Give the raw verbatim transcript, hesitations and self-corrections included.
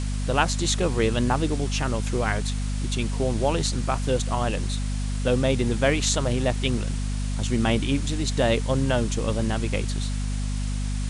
the last discovery of a navigable channel throughout between Cornwallis and Bathurst Islands, though made in the very summer he left England, has remained even to this day unknown to other navigators.